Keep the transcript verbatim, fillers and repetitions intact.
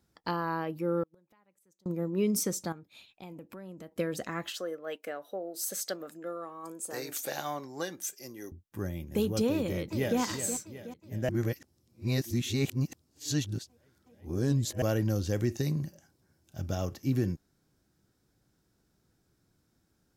uh, your lymphatic system, your immune system, and the brain, that there's actually like a whole system of neurons. And they found lymph in your brain. They did. they did. Yes. Yes. yes. yes. yes. And that when somebody knows everything about even